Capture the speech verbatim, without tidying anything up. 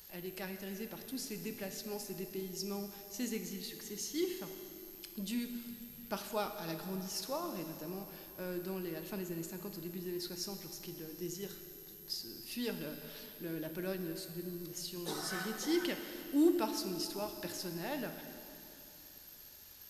Elle est caractérisée par tous ces déplacements, ces dépaysements, ces exils successifs, dus parfois à la grande histoire, et notamment euh, dans les, à la fin des années cinquante, au début des années soixante, lorsqu'il désire se fuir le, le, la Pologne sous domination soviétique, ou par son histoire personnelle,